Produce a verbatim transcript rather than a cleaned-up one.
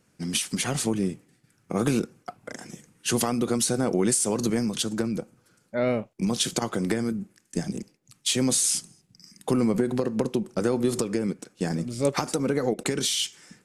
مش مش عارف اقول ايه. الراجل يعني شوف عنده كام سنة ولسه برضه بيعمل ماتشات جامدة. اه. الماتش بتاعه كان جامد يعني. شيمس كل ما بيكبر برضه أداؤه بيفضل جامد يعني. بالظبط. حتى لما رجع وبكرش